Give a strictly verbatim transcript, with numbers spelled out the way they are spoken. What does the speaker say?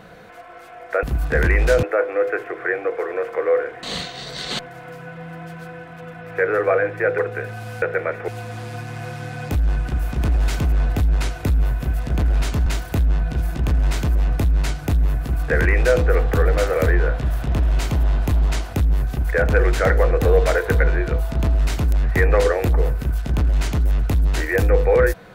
Se blindan otras noches sufriendo por unos colores. Ser del Valencia fuerte se hace más fuerte. Te blinda ante los problemas de la vida. Te hace luchar cuando todo parece perdido. Siendo bronco. Viviendo por